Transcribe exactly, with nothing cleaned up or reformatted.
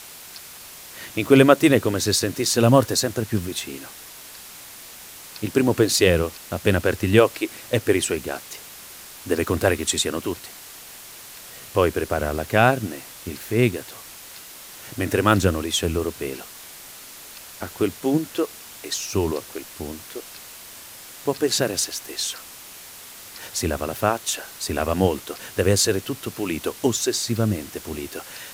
In quelle mattine è come se sentisse la morte sempre più vicino. Il primo pensiero, appena aperti gli occhi, è per i suoi gatti. Deve contare che ci siano tutti. Poi prepara la carne, il fegato. Mentre mangiano liscia il loro pelo. A quel punto, e solo a quel punto, può pensare a se stesso. Si lava la faccia, si lava molto, deve essere tutto pulito, ossessivamente pulito.